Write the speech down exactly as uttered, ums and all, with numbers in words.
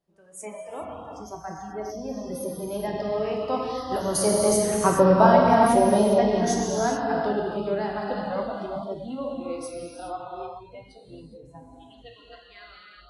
De centro, entonces a partir de aquí es donde se genera todo esto, los docentes acompañan, fomentan y ayudan a todo lo que tiene que ver además con el trabajo administrativo, que es un trabajo bien intenso y interesante.